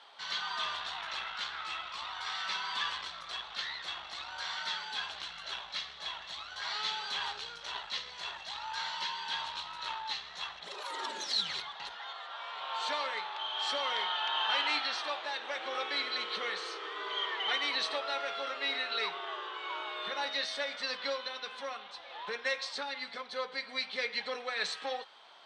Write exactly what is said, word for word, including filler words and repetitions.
Sorry, sorry. I need to stop that record immediately, Chris. I need to stop that record immediately. Can I just say to the girl down the front, the next time you come to a big weekend, you've got to wear a sport...